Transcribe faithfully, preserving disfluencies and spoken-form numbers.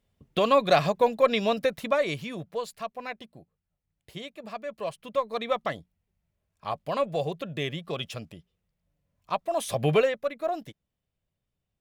ନୂତନ ଗ୍ରାହକଙ୍କ ନିମନ୍ତେ ଥିବା ଏହି ଉପସ୍ଥାପନାଟିକୁ ଠିକ୍ ଭାବେ ପ୍ରସ୍ତୁତ କରିବା ପାଇଁ ଆପଣ ବହୁତ ଡେରି କରିଛନ୍ତି। ଆପଣ ସବୁବେଳେ ଏପରି କରନ୍ତି।